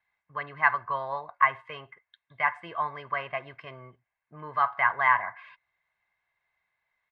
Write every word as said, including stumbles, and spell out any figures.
when you have a goal, I think that's the only way that you can move up that ladder.